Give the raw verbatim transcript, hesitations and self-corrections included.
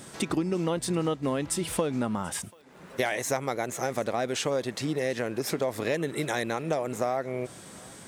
die Gründung neunzehnhundertneunzig folgendermaßen. Ja, ich sag mal ganz einfach, drei bescheuerte Teenager in Düsseldorf rennen ineinander und sagen,